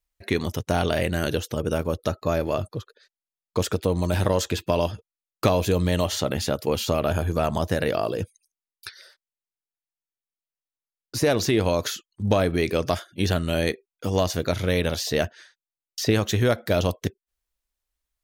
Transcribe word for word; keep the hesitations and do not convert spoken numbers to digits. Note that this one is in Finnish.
näkyy, mutta täällä ei näy, jostain pitää koittaa kaivaa, koska, koska tuommoinen roskispalokausi on menossa, niin sieltä voisi saada ihan hyvää materiaalia. Siellä Seahawks bye weekelta isännöi Las Vegas Raidersia. Seahawksin hyökkäys otti